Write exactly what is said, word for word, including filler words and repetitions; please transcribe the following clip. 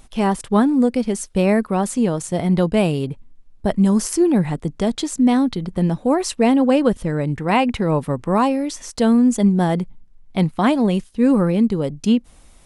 cast one look at his fair Graciosa and obeyed. But no sooner had the Duchess mounted than the horse ran away with her and dragged her over briars, stones, and mud, and finally threw her into a deep